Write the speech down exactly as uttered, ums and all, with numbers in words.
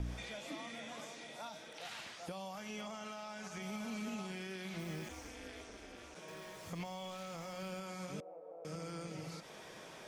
يا أيها العزيز